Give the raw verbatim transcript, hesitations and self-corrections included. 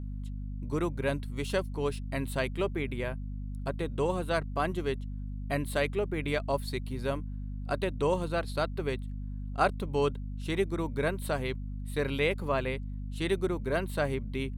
Guru Granth ਵਿਸ਼ਵਕੋਸ਼ encyclopedia ਅਤੇ ਦੋ ਹਜ਼ਾਰ ਪੰਜ ਵਿੱਚ ਐਨਸਾਈਕਲੋਪੀਡੀਆ ਆਫ ਸਿੱਖਇਜ਼ਮ ਅਤੇ ਦੋ ਹਜ਼ਾਰ ਸੱਤ ਵਿੱਚ ਅਰਥਬੋਧ ਸ੍ਰੀ ਗੁਰੂ ਗ੍ਰੰਥ ਸਾਹਿਬ ਸਿਰਲੇਖ ਵਾਲੇ ਸ੍ਰੀ ਗੁਰੂ ਗ੍ਰੰਥ ਸਾਹਿਬ ਦੀ